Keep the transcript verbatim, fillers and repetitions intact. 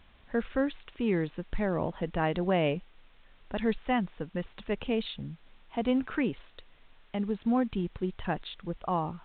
Her first fears of peril had died away, but her sense of mystification had increased and was more deeply touched with awe.